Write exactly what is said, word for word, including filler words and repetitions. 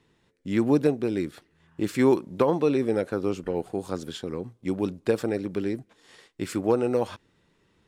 You wouldn't believe. If you don't believe in HaKadosh Baruch Hu, Chas v'Shalom, you will definitely believe. If you want to know